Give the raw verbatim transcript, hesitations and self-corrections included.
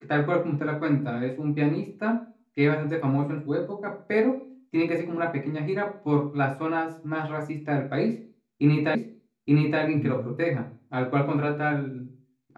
tal cual como usted la cuenta, es un pianista que es bastante famoso en su época, pero tiene que hacer como una pequeña gira por las zonas más racistas del país y necesita, y necesita alguien que lo proteja, al cual contrata al,